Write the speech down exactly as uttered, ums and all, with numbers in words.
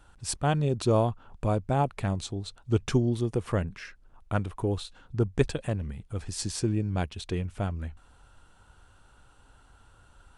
The Spaniards are, by bad counsels, the tools of the French, and of course the bitter enemy of His Sicilian Majesty and family.